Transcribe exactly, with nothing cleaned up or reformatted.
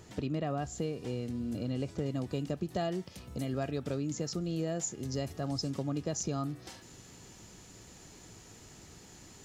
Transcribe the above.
primera base en, en el este de Neuquén Capital, en el barrio Provincias Unidas. Ya estamos en comunicación